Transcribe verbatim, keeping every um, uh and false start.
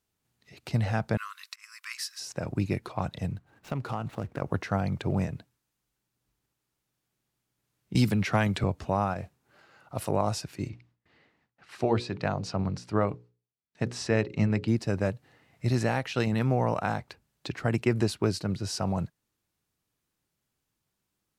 It can happen on a daily basis that we get caught in some conflict that we're trying to win. Even trying to apply a philosophy, force it down someone's throat. It's said in the Gita that it is actually an immoral act to try to give this wisdom to someone